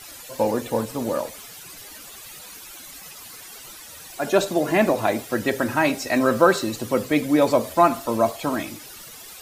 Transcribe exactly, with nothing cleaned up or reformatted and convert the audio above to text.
forward towards the world. Adjustable handle height for different heights and reverses to put big wheels up front for rough terrain.